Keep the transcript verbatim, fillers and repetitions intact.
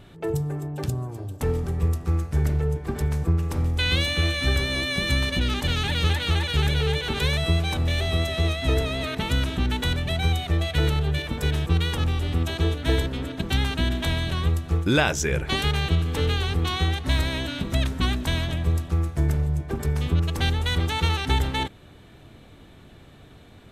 Laser.